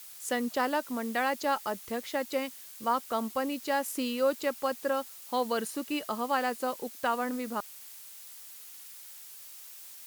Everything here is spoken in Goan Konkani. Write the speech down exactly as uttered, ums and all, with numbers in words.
संचालक मंडळाच्या अध्यक्षाचें वा कंपनीच्या सीईओचें पत्र हो वर्सुकी अहवालाचो उक्तावण विभाग.